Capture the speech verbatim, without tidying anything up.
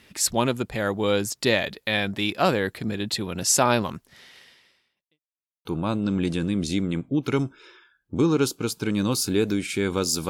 One of the pair was dead, and the other committed to an asylum. Туманным ледяным зимним утром было распространено следующее воззвание.